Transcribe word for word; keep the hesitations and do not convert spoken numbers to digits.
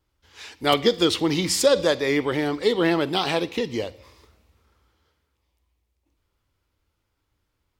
Now get this, when he said that to Abraham, Abraham had not had a kid yet.